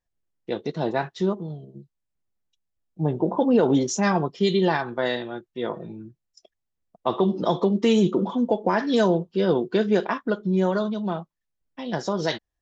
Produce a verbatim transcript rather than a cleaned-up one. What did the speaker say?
Kiểu cái thời gian trước mình cũng không hiểu vì sao mà khi đi làm về mà kiểu ở công ở công ty thì cũng không có quá nhiều kiểu cái việc áp lực nhiều đâu, nhưng mà hay là do rảnh